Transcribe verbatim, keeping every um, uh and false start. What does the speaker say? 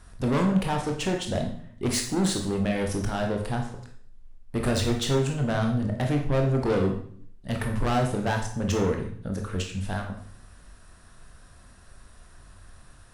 The Roman Catholic Church, then, exclusively merits the title of Catholic, because her children abound in every part of the globe and comprise the vast majority of the Christian family.